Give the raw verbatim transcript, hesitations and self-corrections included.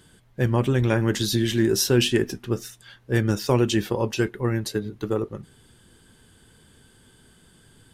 A modeling language is usually associated with a methodology for object-oriented development.